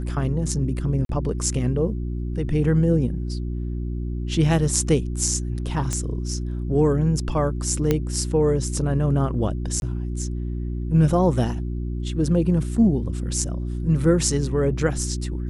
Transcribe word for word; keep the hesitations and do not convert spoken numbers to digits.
kindness and becoming a public scandal, they paid her millions. She had estates and castles, warrens, parks, lakes, forests, and I know not what besides. And with all that, she was making a fool of herself, and verses were addressed to her.